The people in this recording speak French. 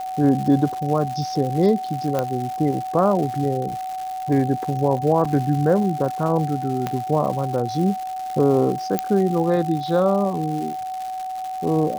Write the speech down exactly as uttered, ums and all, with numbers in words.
de, de, de pouvoir discerner qui dit la vérité ou pas, ou bien de, de pouvoir voir de lui-même, ou d'attendre de, de voir avant d'agir, euh, c'est qu'il aurait déjà euh, euh,